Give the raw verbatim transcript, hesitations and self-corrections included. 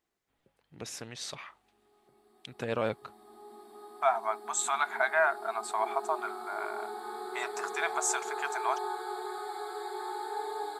بس مش صح. انت ايه رأيك؟ فاهمك. بص اقول لك حاجه، انا صراحه ال- هي بتختلف بس في فكره ان هو